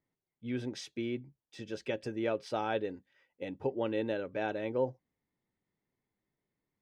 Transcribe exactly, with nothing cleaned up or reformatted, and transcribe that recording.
using speed to just get to the outside and, and put one in at a bad angle?